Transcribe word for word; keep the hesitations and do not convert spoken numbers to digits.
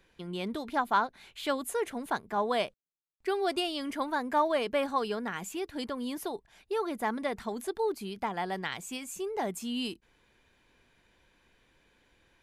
年度票房首次重返高位。中国电影重返高位背后有哪些推动因素？又给咱们的投资布局带来了哪些新的机遇？